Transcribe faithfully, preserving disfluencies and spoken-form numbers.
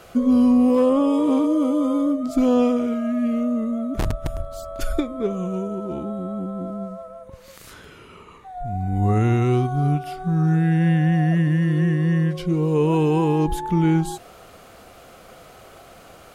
The ones I used to know, where the treetops glisten.